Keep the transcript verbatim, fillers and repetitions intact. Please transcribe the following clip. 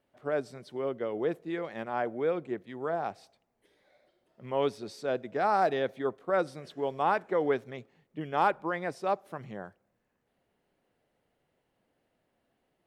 presence will go with you, and I will give you rest." And Moses said to God, "If your presence will not go with me, do not bring us up from here."